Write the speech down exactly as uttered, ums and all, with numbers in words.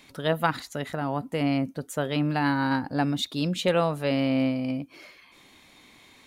רווח שצריך להראות תוצרים למשקיעים שלו,